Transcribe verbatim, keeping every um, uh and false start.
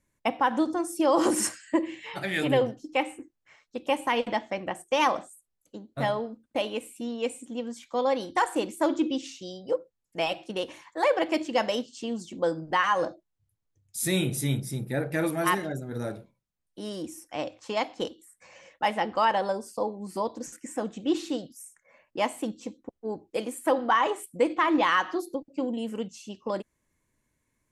É para adulto ansioso Ai, meu que não Deus. que quer, que quer sair da frente das telas. Ah, Então tem esse, esses livros de colorir. Então, assim, eles são de bichinho, né? Que nem... Lembra que antigamente tinha os de mandala? sim, sim, sim. Quero, quero os mais Ah, legais, na verdade. isso, é, tinha aqueles. Mas agora lançou os outros que são de bichinhos. E assim, tipo, eles são mais detalhados do que um livro de colorir